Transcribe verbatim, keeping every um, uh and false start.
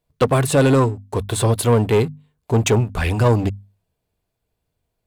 కొత్త పాఠశాలలో కొత్త సంవత్సరం అంటే కొంచెం భయంగా ఉంది.